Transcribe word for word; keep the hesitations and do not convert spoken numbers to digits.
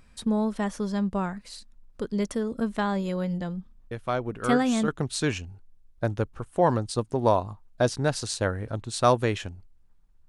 Small vessels and barks, but little of value in them. If I would urge I circumcision and the performance of the law as necessary unto salvation,